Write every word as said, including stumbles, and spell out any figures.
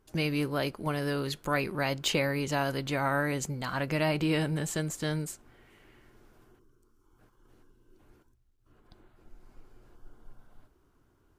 maybe like one of those bright red cherries out of the jar is not a good idea in this instance.